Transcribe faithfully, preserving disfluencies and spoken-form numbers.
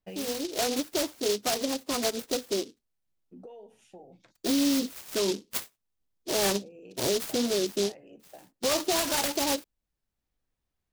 Sim, eu me esqueci. Pode responder, eu me esqueci. Golfo. Isso. É, é isso mesmo. Eita. Você agora quer